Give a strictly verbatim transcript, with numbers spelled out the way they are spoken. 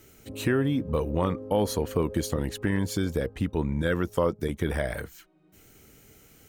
security, but one also focused on experiences that people never thought they could have.